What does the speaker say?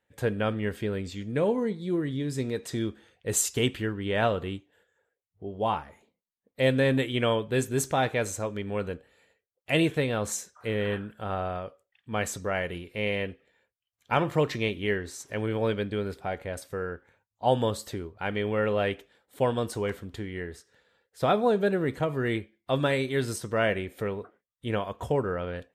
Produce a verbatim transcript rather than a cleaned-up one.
to numb your feelings. You know you were using it to escape your reality. Well, why? And then, you know, this this podcast has helped me more than anything else in uh, my sobriety. And I'm approaching eight years, and we've only been doing this podcast for almost two. I mean, we're like four months away from two years. So I've only been in recovery of my eight years of sobriety for, you know, a quarter of it.